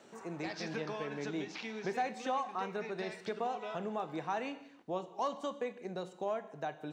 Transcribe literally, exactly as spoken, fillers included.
in the Catches Indian the Premier League. Besides Shaw, Andhra Pradesh skipper Hanuma Vihari was also picked in the squad that will